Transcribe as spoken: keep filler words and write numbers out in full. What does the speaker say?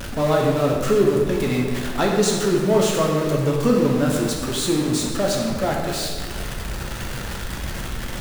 While I do not approve of picketing, I disapprove more strongly of the hoodlum methods pursued in suppressing the practice.